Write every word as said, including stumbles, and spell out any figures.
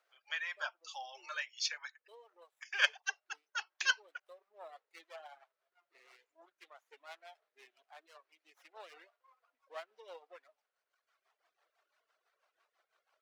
ไม่ได้แบบท้องอะไรอย่างงี้ใช่ไหมúltima semana del año dos mil diecinueve, cuando, bueno,